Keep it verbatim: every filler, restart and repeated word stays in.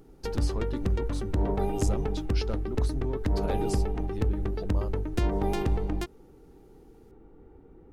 des heutigen Luxemburg samt Stadt Luxemburg Teil des Imperium Romanum.